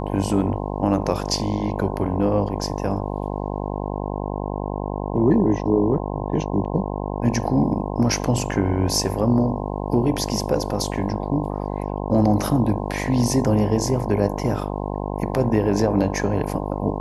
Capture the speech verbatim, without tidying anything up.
de zones en Antarctique, au pôle Nord, et cetera. Oui, oui, je, ouais, ok, je comprends. Et du coup, moi je pense que c'est vraiment horrible ce qui se passe parce que du coup, on est en train de puiser dans les réserves de la Terre et pas des réserves naturelles. Enfin,